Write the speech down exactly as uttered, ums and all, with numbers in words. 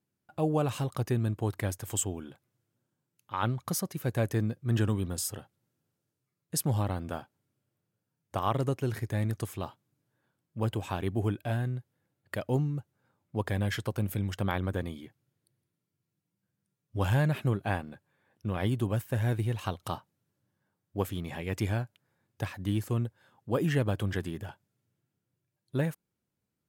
أول حلقة من بودكاست فصول عن قصة فتاة من جنوب مصر اسمها راندا. تعرضت للختان طفلة وتحاربه الآن كأم وكناشطة في المجتمع المدني. وها نحن الآن نعيد بث هذه الحلقة، وفي نهايتها تحديث وإجابات جديدة. لا يف...